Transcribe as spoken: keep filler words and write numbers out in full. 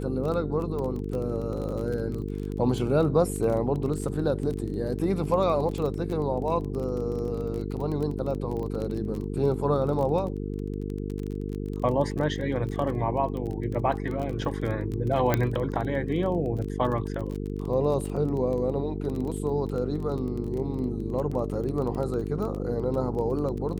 خلي بالك برضو هو انت يعني، هو مش الريال بس يعني، برضو لسه في الاتليتي يعني. تيجي تتفرج على ماتش الاتليتي مع بعض آه، كمان يومين ثلاثة هو تقريبا، تيجي نتفرج عليه مع بعض. خلاص ماشي، ايوه نتفرج مع بعض، ويبقى ابعت لي بقى نشوف القهوة اللي انت قلت عليها دي ونتفرج سوا. خلاص حلو أوي. أنا ممكن بص هو تقريبا يوم الأربع تقريبا وحاجة زي كده يعني، أنا هبقى أقول لك برضو